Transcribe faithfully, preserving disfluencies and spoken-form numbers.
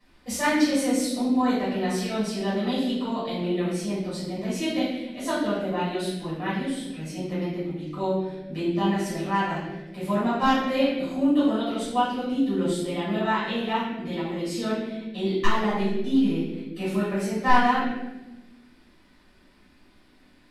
Sánchez es un poeta que nació en Ciudad de México en mil novecientos setenta y siete. Es autor de varios poemarios. Recientemente publicó Ventana Cerrada, que forma parte, junto con otros cuatro títulos, de la nueva era de la colección El ala del tigre, que fue presentada